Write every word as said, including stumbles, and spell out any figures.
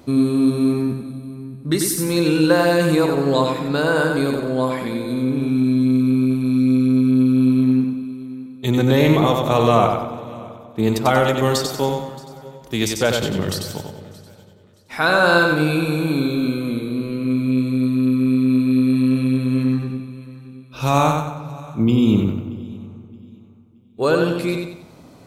بسم الله الرحمن الرحيم. In the name of Allah, the entirely merciful, the especially merciful. Hamim. Ha Mim.